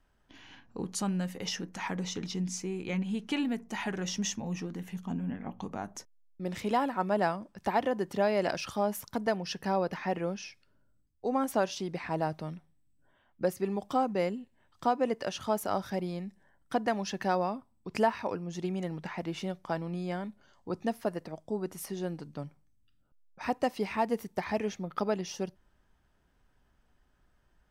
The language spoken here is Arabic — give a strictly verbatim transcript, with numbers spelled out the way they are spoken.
وتصنف إيش هو التحرش الجنسي. يعني هي كلمة تحرش مش موجودة في قانون العقوبات. من خلال عملها تعرضت رايا لأشخاص قدموا شكاوى تحرش وما صار شي بحالاتهم، بس بالمقابل قابلت أشخاص آخرين قدموا شكاوى وتلاحقوا المجرمين المتحرشين قانونياً وتنفذت عقوبة السجن ضدهم. وحتى في حادث التحرش من قبل الشرطة